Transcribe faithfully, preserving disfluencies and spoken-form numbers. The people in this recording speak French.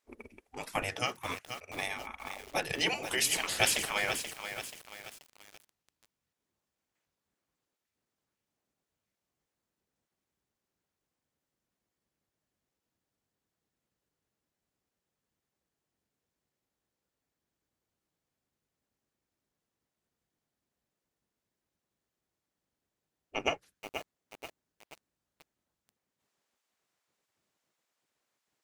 entre les deux, quoi. Mais, euh, bah, dis-moi en plus, je suis assez curieux, assez curieux, assez curieux. Mhm.